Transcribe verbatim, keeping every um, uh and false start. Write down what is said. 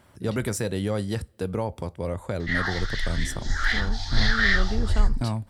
Jag brukar säga det, jag är jättebra på att vara själv, men jag är dålig på att vara ensam. Ja, ja det är ju sant. Ja.